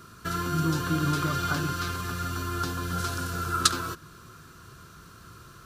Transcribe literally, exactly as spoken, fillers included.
दो किल हो गया भाई।